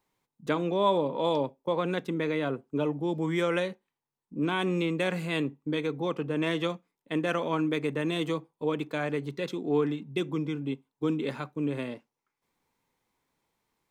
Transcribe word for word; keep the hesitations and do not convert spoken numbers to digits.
Jangowo o koko natti mbegeyal ngal guubu violet nanni nder hen mbege goto danejo e nder on mbege danejo o waɗi kareji tati oli deggodirɗi gondi e hakkunde he